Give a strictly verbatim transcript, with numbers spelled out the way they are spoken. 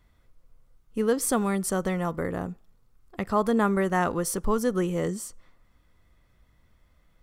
He lives somewhere in southern Alberta. I called a number that was supposedly his.